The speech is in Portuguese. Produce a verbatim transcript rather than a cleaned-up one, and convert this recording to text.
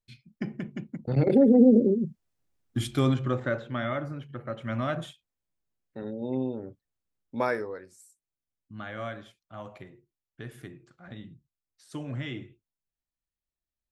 Estou nos profetas maiores ou nos profetas menores? Hum, maiores. Maiores? Ah, ok. Perfeito. Aí. Sou um rei?